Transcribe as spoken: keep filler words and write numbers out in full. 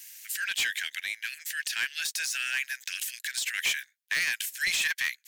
A furniture company known for timeless design and thoughtful construction, and free shipping.